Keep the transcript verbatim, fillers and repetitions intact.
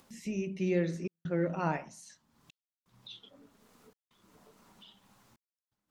see tears in her eyes.